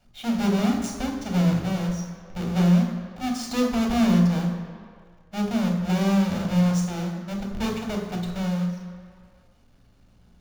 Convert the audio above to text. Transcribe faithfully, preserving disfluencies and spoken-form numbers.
She did not expect to get a place, but when it stood by the window, looking at long and honestly like a portrait of the twins.